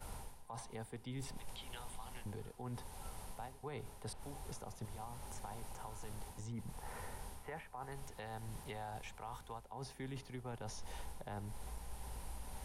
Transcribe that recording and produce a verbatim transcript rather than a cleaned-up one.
was er für Deals mit China verhandeln würde. Und by the way, das Buch ist aus dem Jahr zweitausendsieben. Sehr spannend. Ähm, er sprach dort ausführlich darüber, dass ähm,